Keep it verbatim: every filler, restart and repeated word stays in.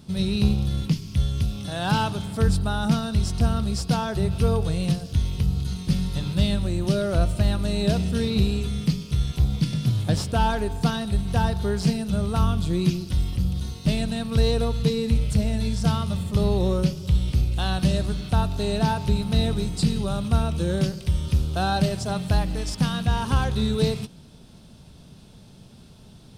Me, ah, but first my honey's tummy started growing, and then we were a family of three. I started finding diapers in the laundry, and them little bitty tennies on the floor. I never thought that I'd be married to a mother, but it's a fact that's kinda hard to ignore.